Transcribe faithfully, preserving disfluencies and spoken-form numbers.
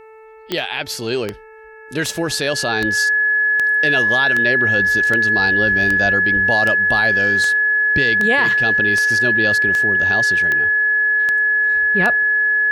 Yeah, absolutely. There's for sale signs in a lot of neighborhoods that friends of mine live in that are being bought up by those big, yeah. big companies because nobody else can afford the houses right now. Yep.